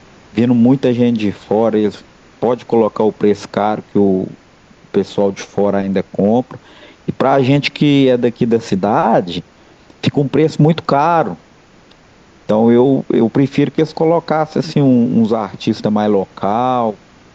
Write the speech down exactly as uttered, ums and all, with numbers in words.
vindo muita gente de fora, eles podem colocar o preço caro que o pessoal de fora ainda compra. E para a gente que é daqui da cidade, fica um preço muito caro. Então eu, eu prefiro que eles colocassem assim, um, uns artistas mais local,